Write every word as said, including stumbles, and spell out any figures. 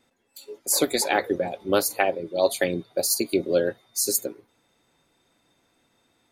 A circus acrobat must have a well-trained vestibular system.